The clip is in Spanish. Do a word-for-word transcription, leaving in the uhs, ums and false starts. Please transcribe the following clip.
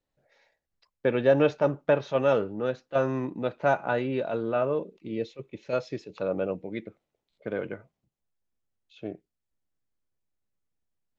pero ya no es tan personal, no es tan, no está ahí al lado y eso quizás sí se echa de menos un poquito, creo yo. Sí.